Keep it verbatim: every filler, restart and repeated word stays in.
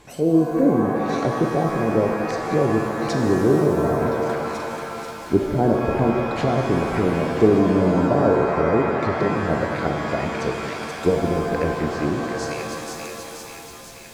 whole thing, I kept talking about still to the later round, with kind of punk tracking paying up thirty million dollars, right? Because they didn't have the contract to go against the F C C.